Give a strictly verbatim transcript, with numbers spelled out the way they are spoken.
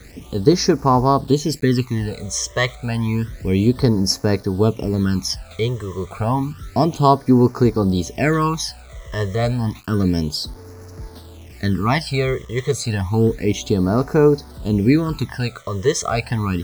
this should pop up. This is basically the inspect menu where you can inspect the web elements in Google Chrome. On top you will click on these arrows and then on elements. And right here you can see the whole H T M L code, and we want to click on this icon right